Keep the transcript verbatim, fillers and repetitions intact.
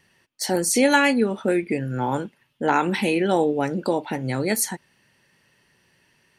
陳師奶要去元朗欖起路搵個朋友一齊